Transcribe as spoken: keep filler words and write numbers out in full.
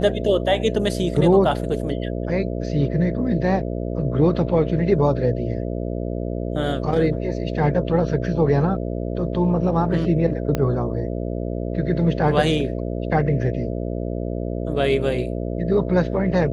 भी तो होता है कि तुम्हें सीखने को ग्रोथ काफी कुछ मिल जाता है। सीखने को मिलता है, ग्रोथ अपॉर्चुनिटी बहुत रहती है। हाँ और हाँ इनकेस स्टार्टअप थोड़ा सक्सेस हो गया ना, तो तुम मतलब वहां पे हम्म, सीनियर लेवल पे हो जाओगे, क्योंकि तुम स्टार्टअप वही स्टार्टिंग से थे। वही वही ये देखो प्लस पॉइंट है।